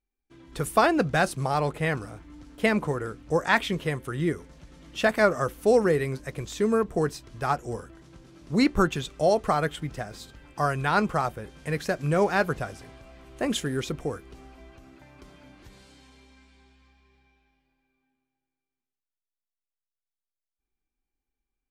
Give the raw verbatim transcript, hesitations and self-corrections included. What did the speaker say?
To find the best model camera, camcorder, or action cam for you, check out our full ratings at consumer reports dot org. We purchase all products we test, are a non-profit, and accept no advertising. Thanks for your support.